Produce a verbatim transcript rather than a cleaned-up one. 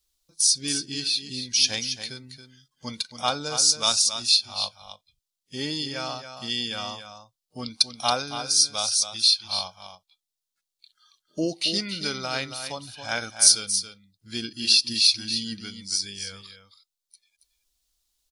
will ich ihm schenken und alles, was ich hab. Eja, eja, und alles, was ich hab. O Kindelein von Herzen, will ich dich lieben sehr.